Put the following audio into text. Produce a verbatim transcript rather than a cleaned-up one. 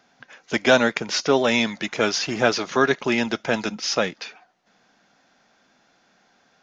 The gunner can still aim because he has a vertically independent sight.